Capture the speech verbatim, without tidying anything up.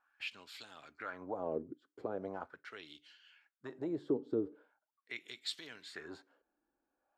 national flower growing wild, climbing up a tree. Th these sorts of experiences